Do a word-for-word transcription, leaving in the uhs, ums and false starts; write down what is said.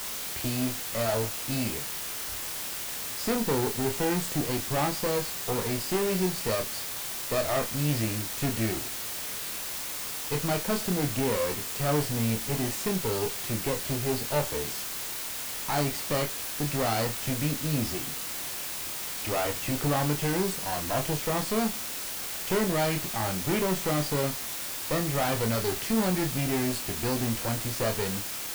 P L E. Simple refers to a process or a series of steps that are easy to do. If my customer Gerd tells me it is simple to get to his office, I expect the drive to be easy. Drive two kilometers on Martelstrasse, turn right on Bredostrasse, then drive another two hundred meters to Building twenty-seven